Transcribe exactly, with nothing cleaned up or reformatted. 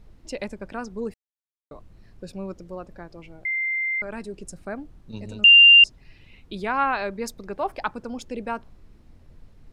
это как раз было то есть мы вот была такая тоже радио Kids эф эм, mm-hmm. это и я без подготовки, а потому что ребят